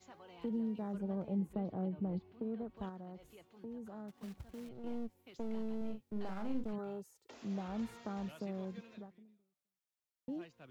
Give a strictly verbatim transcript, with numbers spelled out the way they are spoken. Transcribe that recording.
Giving you guys a little insight of my favorite products. These are completely non-endorsed, non-sponsored recommendations.